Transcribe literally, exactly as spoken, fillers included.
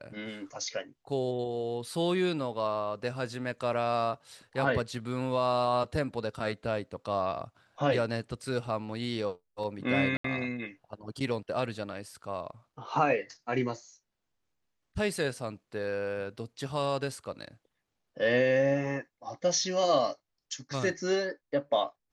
うん、確かに。こう、そういうのが出始めから、やっはい。ぱ自分は店舗で買いたいとか、はい。いや、ネット通販もいいよ、みうたいな、ーん。あの、議論ってあるじゃないですか。はい。あります。大成さんってどっち派ですかね？ええ、私は直はい。接やっぱ